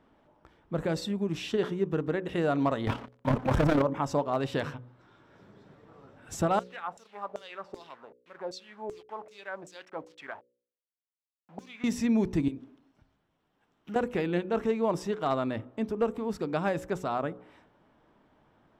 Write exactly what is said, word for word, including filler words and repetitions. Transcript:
markaasuu yiri sheekh iyo berbere dhixidaan maraya markaasaan war maxaa soo qaaday sheekha salaadii casr buu hadana ila soo hadlay markaasuu yiri qolkii yaraa masaajidka ku jira gurigiisii muu tegin dharka ilaa dharkaygii waan sii qaadanay intuu dharkii uska gahay iska saaray